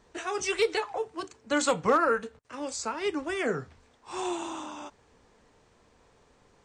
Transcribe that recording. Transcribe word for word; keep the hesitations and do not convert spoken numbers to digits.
How'd you get down? Oh, what? There's a bird outside? Where?